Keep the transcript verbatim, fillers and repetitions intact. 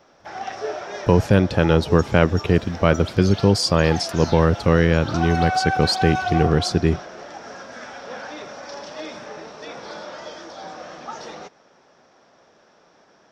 Both antennas were fabricated by the Physical Science Laboratory at New Mexico State University.